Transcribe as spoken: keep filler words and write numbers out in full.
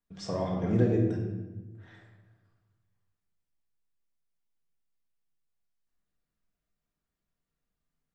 بصراحة جميلة جدا.